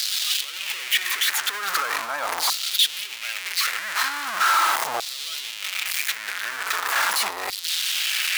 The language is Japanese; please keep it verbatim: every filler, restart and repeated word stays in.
うちの人断るくらいないわけです。職業もないわけですからね。